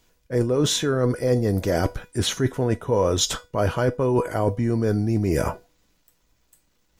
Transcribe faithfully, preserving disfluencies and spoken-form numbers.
A low serum anion gap is frequently caused by hypoalbuminemia.